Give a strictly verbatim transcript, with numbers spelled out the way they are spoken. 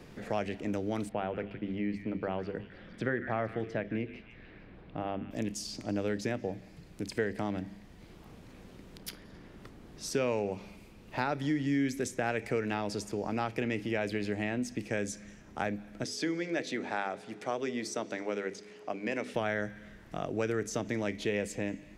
project into one file that could be used in the browser. It's a very powerful technique, um, and it's another example. It's very common. So, have you used the static code analysis tool? I'm not going to make you guys raise your hands because I'm assuming that you have. You probably used something, whether it's a minifier, uh, whether it's something like J S Hint,